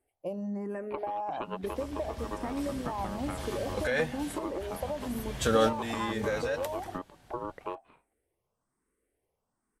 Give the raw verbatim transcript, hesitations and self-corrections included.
ان لما بتبدأ تتكلم مع الناس في الاخر اوكي بتوصل ان سبب المشكلة sono di Reset